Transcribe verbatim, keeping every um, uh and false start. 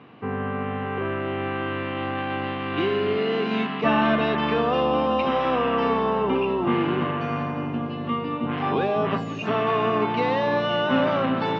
Where the soul gives